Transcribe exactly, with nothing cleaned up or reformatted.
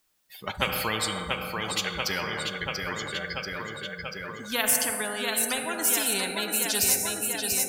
Frozen, frozen, frozen, yes, Kimberly. Yes, you might want to see it. Maybe just, maybe just.